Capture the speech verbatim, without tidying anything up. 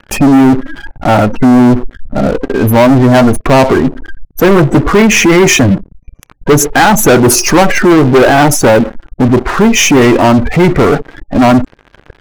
to you uh, through uh, as long as you have this property. Same with depreciation. This asset, the structure of the asset, will depreciate on paper and on